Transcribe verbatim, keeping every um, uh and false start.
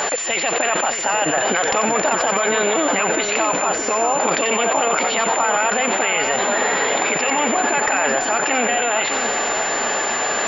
Sexta-feira passada, nós todo mundo estava trabalhando, né? O fiscal passou, todo mundo falou que tinha parado a empresa. E todo mundo foi para casa, só que não deram